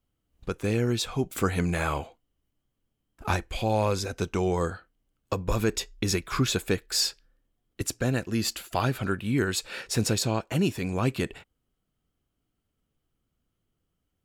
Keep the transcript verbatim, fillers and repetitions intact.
but there is hope for him now. I pause at the door. Above it is a crucifix. It's been at least five hundred years since I saw anything like it,